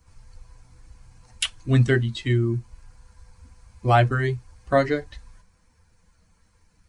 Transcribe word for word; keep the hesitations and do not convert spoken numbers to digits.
Win thirty-two library project.